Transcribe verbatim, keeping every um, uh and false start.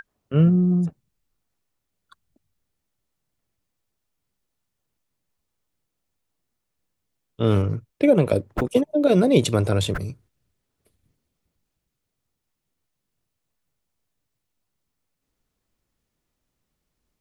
うーん。うん。てかなんか、沖縄が何一番楽しみ？